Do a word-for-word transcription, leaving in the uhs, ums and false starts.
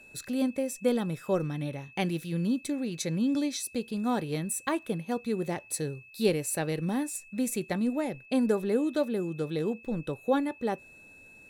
sus clientes de la mejor manera. And if you need to reach an English-speaking audience, I can help you with that too. ¿Quieres saber más? Visita mi web en w w w punto juana plata punto com.